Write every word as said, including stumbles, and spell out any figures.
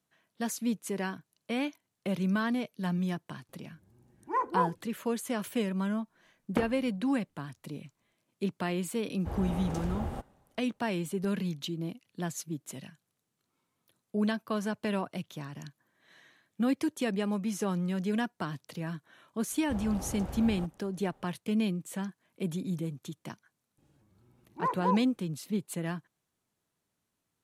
La Svizzera è e rimane la mia patria. Altri forse affermano di avere due patrie, il paese in cui vivono e il paese d'origine, la Svizzera. Una cosa però è chiara. Noi tutti abbiamo bisogno di una patria, ossia di un sentimento di appartenenza e di identità. Attualmente in Svizzera